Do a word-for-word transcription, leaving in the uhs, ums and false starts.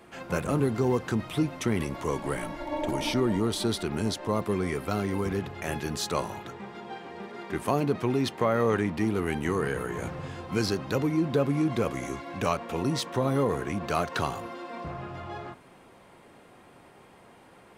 that undergo a complete training program to assure your system is properly evaluated and installed. To find a Police Priority dealer in your area, visit w w w dot police priority dot com.